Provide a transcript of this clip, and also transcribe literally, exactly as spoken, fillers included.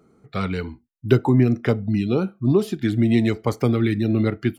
Далее. Документ Кабмина вносит изменения в постановление номер пятьсот